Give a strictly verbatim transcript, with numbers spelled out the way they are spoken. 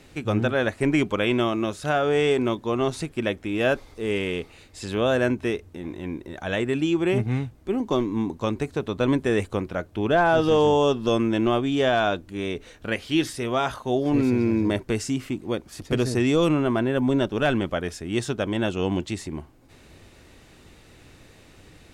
que contarle a la gente que por ahí no, no sabe, no conoce que la actividad eh, se llevó adelante en, en, al aire libre, uh-huh. pero en un con, contexto totalmente descontracturado, sí, sí, sí. donde no había que regirse bajo un sí, sí, sí, sí. específico, bueno, sí, pero sí. se dio de una manera muy natural, me parece, y eso también ayudó muchísimo.